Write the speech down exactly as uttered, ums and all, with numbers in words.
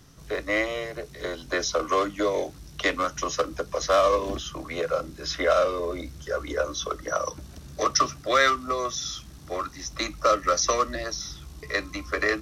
tener el desarrollo que nuestros antepasados hubieran deseado y que habían soñado. Otros pueblos, por distintas razones, en diferentes